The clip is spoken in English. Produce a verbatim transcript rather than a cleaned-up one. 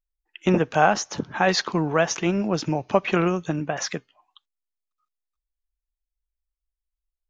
In the past, high school wrestling was more popular than basketball.